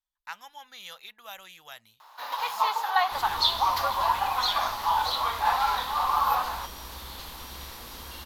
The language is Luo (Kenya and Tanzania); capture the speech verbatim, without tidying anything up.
Ang'o momiyo idwaro ywani?